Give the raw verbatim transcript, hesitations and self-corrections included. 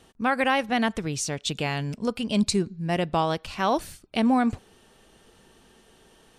Margaret, I've been at the research again, looking into metabolic health and more importantly,